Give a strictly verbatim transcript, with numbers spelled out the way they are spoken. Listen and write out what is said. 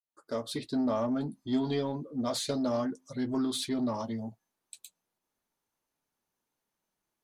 gab sich den Namen Unión Nacional Revolucionario.